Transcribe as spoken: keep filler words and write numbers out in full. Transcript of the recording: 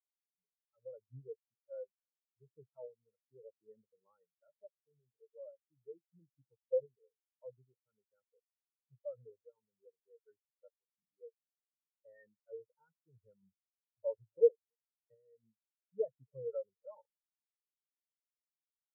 I want to do this because this is how I'm going to feel at the end of the line. That's not the same individual. I see way too many people setting goals. I'll give you a prime example. I was talking to a gentleman the other day, a very successful C E O, and I was asking him about his goals. And yes, he pointed out himself.